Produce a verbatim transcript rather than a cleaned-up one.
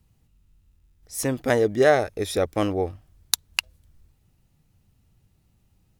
Senpanybea a esuapɔn wɔ.